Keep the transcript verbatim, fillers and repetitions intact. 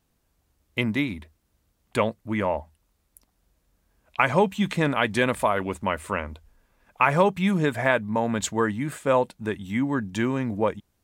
Indeed, don't we all? I hope you can identify with my friend. I hope you have had moments where you felt that you were doing what